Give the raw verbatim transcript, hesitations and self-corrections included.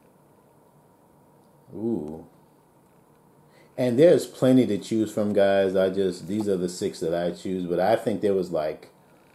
Ooh. And there's plenty to choose from, guys. I just, these are the six that I choose, but I think there was like